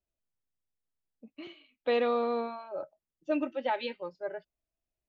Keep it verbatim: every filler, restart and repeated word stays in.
Pero son grupos ya viejos, me refiero.